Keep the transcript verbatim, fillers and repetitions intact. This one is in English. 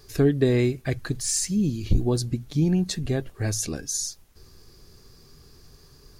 Third day, I could see he was beginning to get restless.